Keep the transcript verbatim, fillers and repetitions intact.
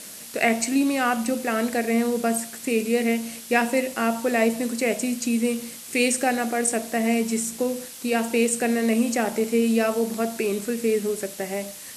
तो एक्चुअली में आप जो प्लान कर रहे हैं वो बस फेलियर है, या फिर आपको लाइफ में कुछ ऐसी चीज़ें फेस करना पड़ सकता है जिसको कि आप फेस करना नहीं चाहते थे, या वो बहुत पेनफुल फेज़ हो सकता है।